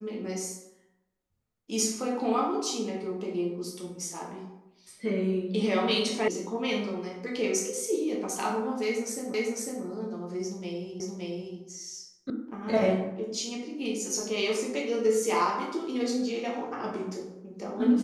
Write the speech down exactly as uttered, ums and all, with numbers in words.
Me mas isso foi com a rotina que eu peguei o costume, sabe. Sei. E realmente faz recomendam, né, porque eu esquecia, passava uma vez na se vez na semana, uma vez no mês no mês. Ai, É. eu tinha preguiça, só que aí eu fui pegando esse hábito e hoje em dia ele é um hábito, então eu não